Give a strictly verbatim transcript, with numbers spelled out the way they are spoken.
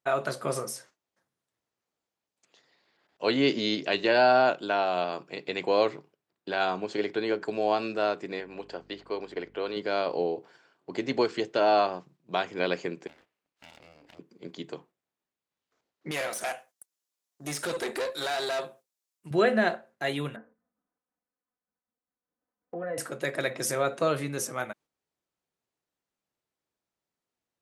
a otras cosas. Oye, y allá la, en en Ecuador, la música electrónica, ¿cómo anda? ¿Tienes muchos discos de música electrónica? ¿O, o qué tipo de fiesta va a generar la gente en Quito? Mira, o sea, discoteca, la, la buena hay una. Una discoteca a la que se va todo el fin de semana.